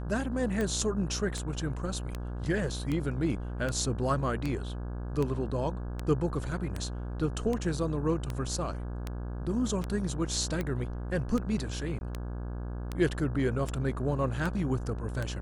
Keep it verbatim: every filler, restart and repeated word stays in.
That man has certain tricks which impress me. Yes, even me, has sublime ideas. The little dog, the book of happiness, the torches on the road to Versailles. Those are things which stagger me and put me to shame. It could be enough to make one unhappy with the profession.